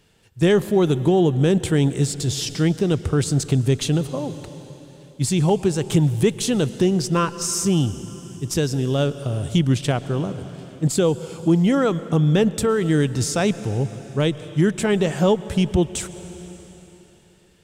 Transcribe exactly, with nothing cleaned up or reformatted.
Therefore, the goal of mentoring is to strengthen a person's conviction of hope. You see, hope is a conviction of things not seen. It says in eleven, uh, Hebrews chapter eleven. And so when you're a, a mentor and you're a disciple, right, you're trying to help people tr-